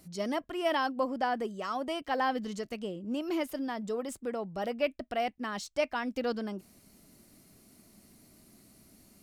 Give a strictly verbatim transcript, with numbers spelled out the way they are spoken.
ಜನಪ್ರಿಯರಾಗ್ಬಹುದಾದ ಯಾವ್ದೇ ಕಲಾವಿದ್ರ್ ಜೊತೆಗೆ ನಿಮ್ ಹೆಸ್ರನ್ನ ಜೋಡಿಸ್ಬಿಡೋ ಬರಗೆಟ್ಟ ಪ್ರಯತ್ನ ಅಷ್ಟೇ ಕಾಣ್ತಿರೋದು ನಂಗೆ.